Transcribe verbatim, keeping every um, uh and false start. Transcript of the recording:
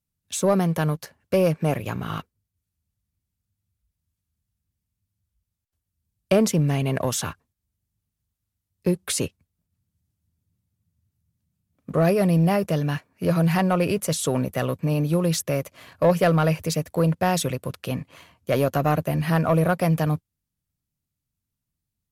Suomentanut P. Merjamaa. Ensimmäinen osa. Yksi. Brianin näytelmä, johon hän oli itse suunnitellut niin julisteet, ohjelmalehtiset kuin pääsyliputkin, ja jota varten hän oli rakentanut